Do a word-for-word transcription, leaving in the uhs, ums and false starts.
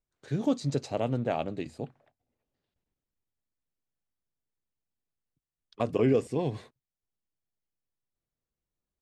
그거 진짜 잘하는데 아는 데 있어? 아, 널렸어?